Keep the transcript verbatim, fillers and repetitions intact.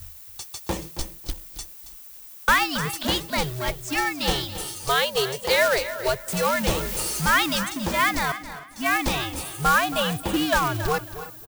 My name is Caitlin. What's your name? My name is Eric. What's your name? My name is Jana. Your name? My name's Keon. What?